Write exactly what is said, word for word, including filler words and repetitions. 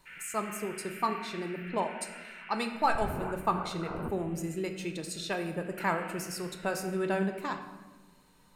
some sort of function in the plot. I mean, quite often the function it performs is literally just to show you that the character is the sort of person who would own a cat.